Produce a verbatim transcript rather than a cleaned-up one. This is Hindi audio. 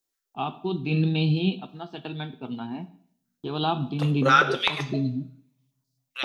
आपको दिन में ही अपना सेटलमेंट करना है, केवल आप दिन दिन रात में दिन ही